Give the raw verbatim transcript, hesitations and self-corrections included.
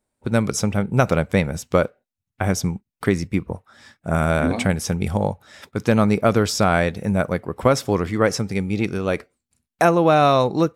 with them, but sometimes, not that I'm famous, but I have some crazy people uh, wow. trying to send me whole. But then on the other side, in that like request folder, if you write something immediately like, LOL, look,